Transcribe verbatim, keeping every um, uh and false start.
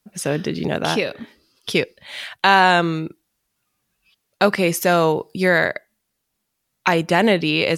episode. Did you know that? Cute. Cute. Um, okay, so your identity is